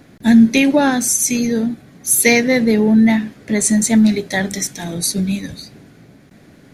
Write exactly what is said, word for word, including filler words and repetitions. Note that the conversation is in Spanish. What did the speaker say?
Antigua ha sido sede de una presencia militar de Estados Unidos.